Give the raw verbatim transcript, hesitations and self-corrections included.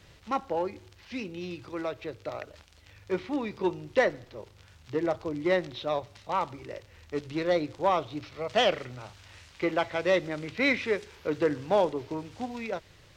ma poi finii con l'accettare e fui contento dell'accoglienza affabile e direi quasi fraterna che l'Accademia mi fece e del modo con cui